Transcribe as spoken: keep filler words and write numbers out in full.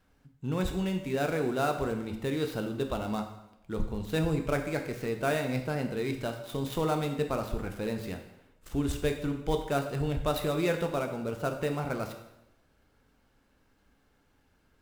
No es una entidad regulada por el Ministerio de Salud de Panamá. Los consejos y prácticas que se detallan en estas entrevistas son solamente para su referencia. Full Spectrum Podcast es un espacio abierto para conversar temas relacionados